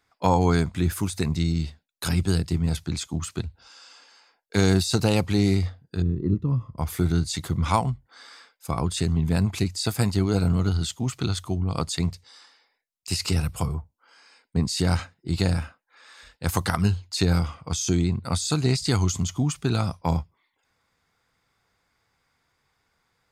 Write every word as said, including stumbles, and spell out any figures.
og øh, blev fuldstændig grebet af det med at spille skuespil. Øh, så da jeg blev øh, ældre og flyttede til København for at aftjene min værnepligt, så fandt jeg ud af, at der er noget, der hedder skuespillerskoler, og tænkte, det skal jeg da prøve, mens jeg ikke er, er for gammel til at, at søge ind. Og så læste jeg hos en skuespiller, og